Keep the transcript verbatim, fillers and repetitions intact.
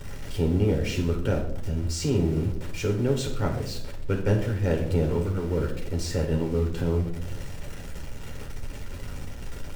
came near. She looked up, and seeing me, showed no surprise, but bent her head again over her work and said in a low tone,